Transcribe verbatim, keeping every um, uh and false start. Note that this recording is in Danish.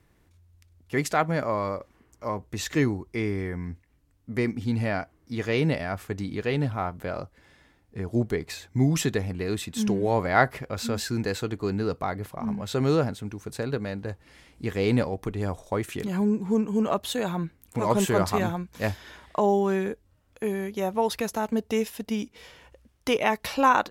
Kan vi ikke starte med at, at beskrive, øh, hvem hende her Irene er? Fordi Irene har været øh, Rubeks muse, da han lavede sit store mm. værk, og så mm. siden da så er det gået ned ad bakke fra mm. ham. Og så møder han, som du fortalte, Amanda, Irene over på det her højfjeld. Ja, hun, hun, hun opsøger ham. Hun opsøger ham. ham. Ja. Og øh, øh, ja, hvor skal jeg starte med det? Fordi det er klart